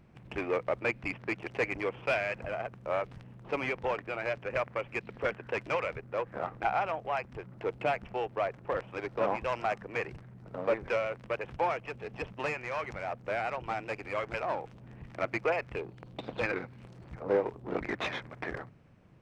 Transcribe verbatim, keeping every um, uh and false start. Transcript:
to uh, make these pictures, taking your side. Uh, uh, some of your boys are going to have to help us get the press to take note of it, though. Yeah. Now, I don't like to, to attack Fulbright personally because no. he's on my committee. No, but uh, but as far as just just laying the argument out there, I don't mind making the argument at all, and I'd be glad to. We'll, we'll get you some material.